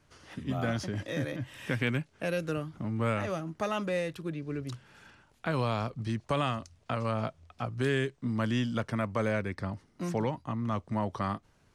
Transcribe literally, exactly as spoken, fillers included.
i danse ere ka kene ere dro ba aywa palan be chuko di bolo bi aywa bi palan aywa abe Mali lakana balaya de kan folo amna kuma kan